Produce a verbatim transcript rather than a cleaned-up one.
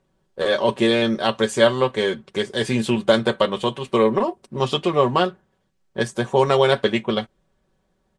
eh, o quieren apreciarlo que, que es, es insultante para nosotros, pero no, nosotros normal. Este fue una buena película.